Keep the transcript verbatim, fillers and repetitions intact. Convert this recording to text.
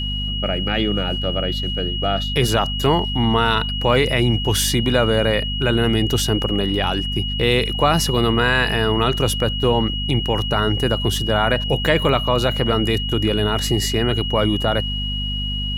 avrai mai un alto, avrai sempre dei bassi. Esatto, ma poi è impossibile avere l'allenamento sempre negli alti, e qua secondo me è un altro aspetto importante da considerare. Ok, quella cosa che abbiamo detto di allenarsi insieme che può aiutare